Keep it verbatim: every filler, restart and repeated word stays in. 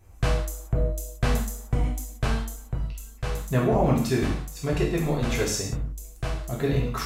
Now what I want to do, to make it a bit more interesting, I'm going to increase